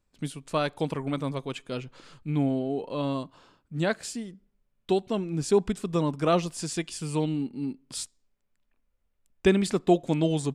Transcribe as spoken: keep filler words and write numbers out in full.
В смисъл, това е контраргумента на това, което ще кажа. Но а, някакси Тотнъм не се опитват да надграждат се всеки сезон. Те не мислят толкова много за